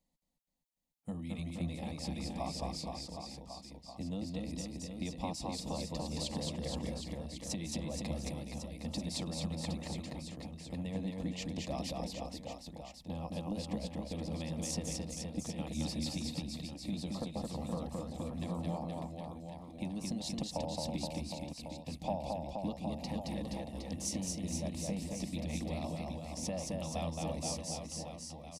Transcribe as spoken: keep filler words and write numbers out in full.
A reading from the Acts of the Apostles. In those days, the Apostles fled to Lystra, cities of Lycaonia, and to the surrounding country, and there they preached the gospel. Now at Lystra there was a man sick, he could not use his feet. He was a cripple from birth, who had never walked. He listened to Paul speak, and Paul, looking attentive and seeing that he had faith to be made well, said in a loud voice,